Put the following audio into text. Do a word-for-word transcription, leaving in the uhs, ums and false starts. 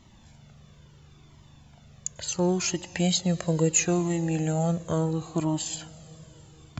слушать песню пугачевой миллион алых роз